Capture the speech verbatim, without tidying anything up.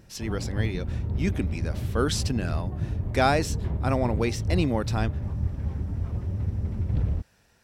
City Wrestling Radio, you can be the first to know. Guys, I don't want to waste any more time.